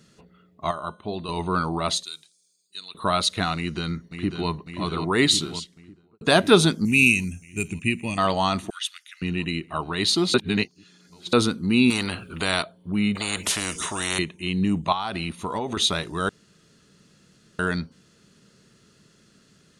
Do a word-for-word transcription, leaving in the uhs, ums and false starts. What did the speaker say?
are, are pulled over and arrested in La Crosse County than people of other races. That doesn't mean that the people in our law enforcement community are racist. It doesn't mean that we need to create a new body for oversight. We're in